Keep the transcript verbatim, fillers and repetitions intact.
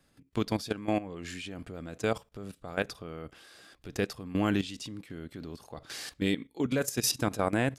potentiellement euh, jugés un peu amateurs peuvent paraître euh, peut-être moins légitimes que, que d'autres, quoi. Mais au-delà de ces sites internet,